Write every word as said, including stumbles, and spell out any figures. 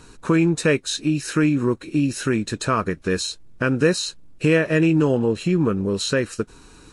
Queen takes e three, rook e three to target this, and this. Here any normal human will save the